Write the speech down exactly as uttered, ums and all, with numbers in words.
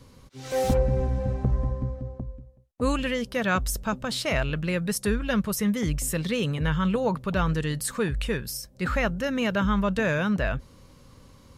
Ulrika Rapps pappa Kjell blev bestulen på sin vigselring när han låg på Danderyds sjukhus. Det skedde medan han var döende.